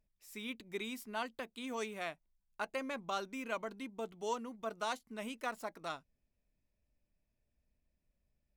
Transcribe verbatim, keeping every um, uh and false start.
Seat grease ਨਾਲ ਢੱਕੀ ਹੋਈ ਹੈ ਅਤੇ ਮੈਂ ਬਲਦੀ ਰਬੜ ਦੀ ਬਦਬੋ ਨੂੰ ਬਰਦਾਸ਼ਤ ਨਹੀਂ ਕਰ ਸਕਦਾ।